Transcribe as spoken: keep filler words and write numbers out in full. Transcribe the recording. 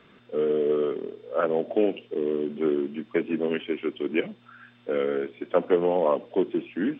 euh, à l'encontre euh, de, du président Michel Chetaudière. Euh, c'est simplement un processus